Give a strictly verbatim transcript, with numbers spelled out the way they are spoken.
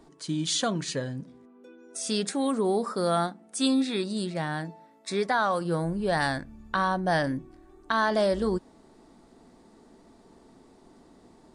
及圣神，起初如何，今日亦然，直到永远。阿们。阿肋路亚。